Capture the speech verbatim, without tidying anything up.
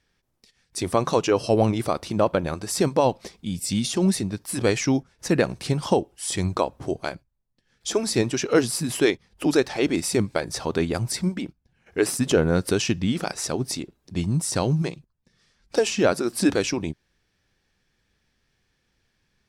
警方靠着华王理发厅老板娘的线报以及凶嫌的自白书，在两天后宣告破案。凶嫌就是二十四岁住在台北县板桥的杨清炳，而死者呢，则是理发小姐林小美。但是啊，这个自白书里